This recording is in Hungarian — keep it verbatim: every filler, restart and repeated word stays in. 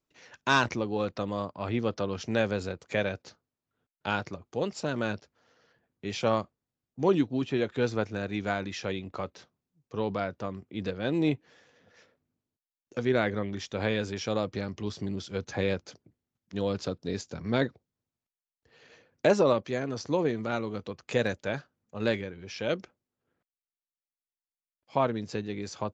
átlagoltam a, a hivatalos nevezett keret átlag pontszámát, és a, mondjuk úgy, hogy a közvetlen riválisainkat próbáltam ide venni. A világranglista helyezés alapján plusz-minusz öt helyet, nyolcat néztem meg. Ez alapján a szlovén válogatott kerete a legerősebb, harmincegy egész hat